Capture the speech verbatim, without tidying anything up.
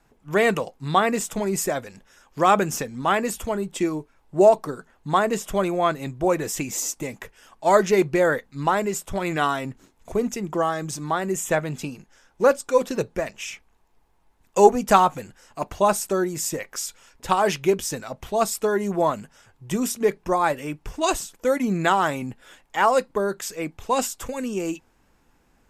Randall, minus twenty-seven. Robinson, minus twenty-two. Walker, minus twenty-one. And boy, does he stink. R J Barrett, minus twenty-nine. Quentin Grimes, minus seventeen. Let's go to the bench. Obi Toppin, a plus thirty-six. Taj Gibson, a plus thirty-one. Deuce McBride, a plus thirty-nine. Alec Burks, a plus twenty-eight.